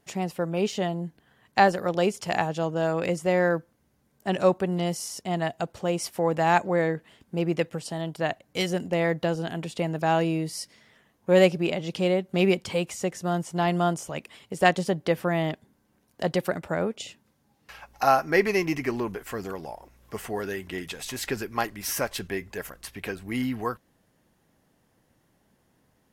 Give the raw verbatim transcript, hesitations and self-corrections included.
transformation as it relates to Agile, though? Is there an openness and a, a place for that where maybe the percentage that isn't there doesn't understand the values, where they could be educated? Maybe it takes six months, nine months. Like, is that just a different, a different approach? Uh, maybe they need to get a little bit further along before they engage us, just because it might be such a big difference, because we work